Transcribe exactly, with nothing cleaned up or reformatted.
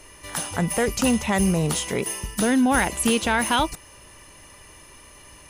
on thirteen ten Main Street. Learn more at C H R health